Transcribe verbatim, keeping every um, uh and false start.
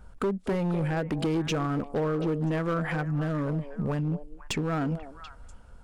Good thing you had the gauge on, or would never have known when to run.